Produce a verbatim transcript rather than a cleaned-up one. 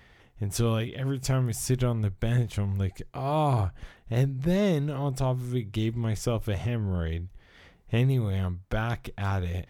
And so, like, every time I sit on the bench, I'm like, ah. Oh. And then, on top of it, gave myself a hemorrhoid. Anyway, I'm back at it.